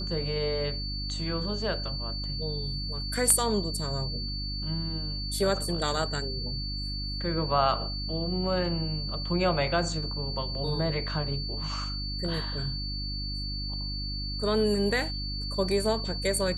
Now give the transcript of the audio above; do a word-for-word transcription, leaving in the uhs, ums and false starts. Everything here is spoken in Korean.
되게 주요 소재였던 것 같아. 어, 막 칼싸움도 잘하고, 음, 맞아, 기와집 맞아. 날아다니고. 그리고 막 몸은 동여매가지고 막 어, 몸매를 가리고. 그니까. 그랬는데, 거기서 밖에서